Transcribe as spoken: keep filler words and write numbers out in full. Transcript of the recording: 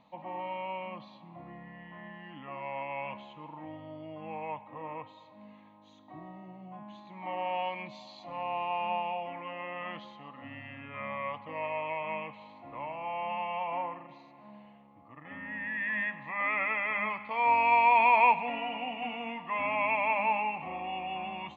As mīļās rokas skūpst man saules rietas stars, grib vēl tavu galvu